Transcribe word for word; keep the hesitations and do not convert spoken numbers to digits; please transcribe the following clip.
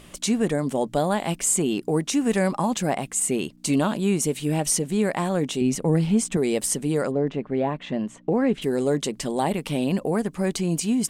Juvederm Volbella X C or Juvederm Ultra X C. Do not use if you have severe allergies or a history of severe allergic reactions, or if you're allergic to lidocaine or the proteins used